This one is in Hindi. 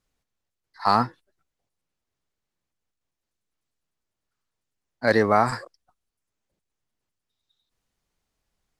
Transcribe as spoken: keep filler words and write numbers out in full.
हाँ। अरे वाह।